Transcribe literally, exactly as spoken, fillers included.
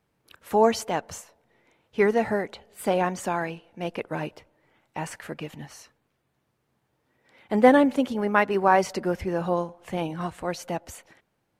Four steps. Hear the hurt, say I'm sorry, make it right, ask forgiveness. And then I'm thinking we might be wise to go through the whole thing, all four steps,